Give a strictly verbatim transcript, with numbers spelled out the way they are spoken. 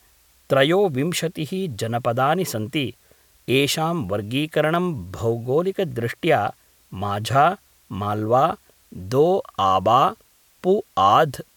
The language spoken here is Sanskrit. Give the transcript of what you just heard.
त्रयोविंशतिः जनपदानि सन्ति, येषां वर्गीकरणं भौगोलिकदृष्ट्या माझा, माल्वा, दोआबा, पुआध्